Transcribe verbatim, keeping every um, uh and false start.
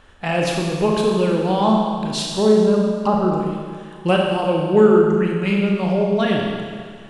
As for the books of their law, destroy them utterly. Let not a word remain in the whole land.